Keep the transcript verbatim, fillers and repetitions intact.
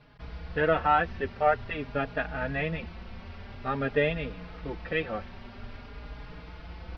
Terahas le parti vata aneni, lamadeni, hukehos.